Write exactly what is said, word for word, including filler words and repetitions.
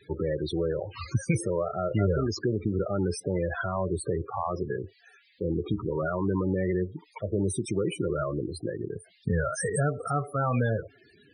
feel bad as well. So I, I, yeah. I think it's good for people to understand how to stay positive. And the people around them are negative, I think the situation around them is negative. Yeah, I've, I've found that